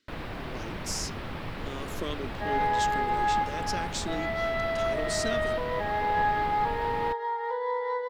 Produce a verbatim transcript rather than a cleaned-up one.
rights uh, from employment discrimination. That's actually Title seven.